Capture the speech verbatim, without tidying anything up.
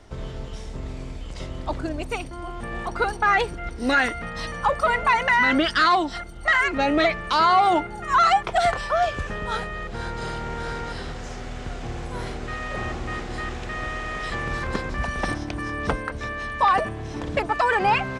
เอาคืนไปสิเอาคืนไปไม่เอาคืนไปแม่มันไม่เอาแม่มันไม่เอาฝนปิดประตูเดี๋ยวนี้